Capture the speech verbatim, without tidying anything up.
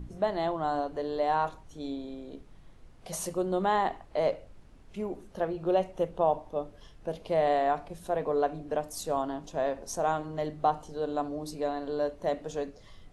Bene, è una delle arti che secondo me è più, tra virgolette, pop, perché ha a che fare con la vibrazione, cioè sarà nel battito della musica, nel tempo, cioè